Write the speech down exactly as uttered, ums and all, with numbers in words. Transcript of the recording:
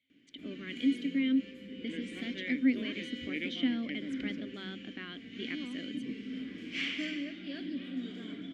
over on Instagram. This is such a great way to support the show and spread the love about the episodes.